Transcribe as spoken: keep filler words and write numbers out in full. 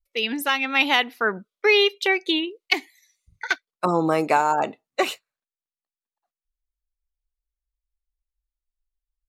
theme song in my head for beef jerky. Oh my God.